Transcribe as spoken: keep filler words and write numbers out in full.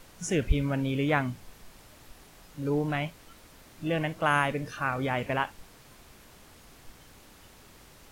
สื่อพิมพ์วันนี้หรือยังรู้ไหมเรื่องนั้นกลายเป็นข่าวใหญ่ไปละ